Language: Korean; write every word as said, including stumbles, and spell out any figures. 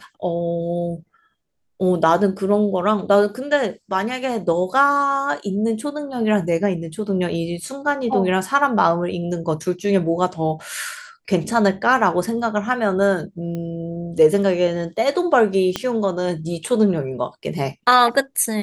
어, 어, 나는 그런 거랑, 나는 근데 만약에 너가 있는 초능력이랑 내가 있는 초능력, 이 어, 순간이동이랑 사람 마음을 읽는 거 둘 중에 뭐가 더 괜찮을까라고 생각을 하면은, 음, 내 생각에는 떼돈 벌기 쉬운 거는 네 초능력인 것 같긴 해. 아, 그치.